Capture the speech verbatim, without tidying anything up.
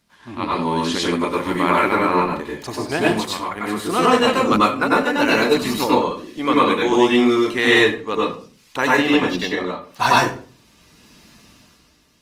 あの一緒にまた飛び回らななんてそうですね。その間多分まあなんだかんだね実の今のレコーディング系は大抵今に試験がはい。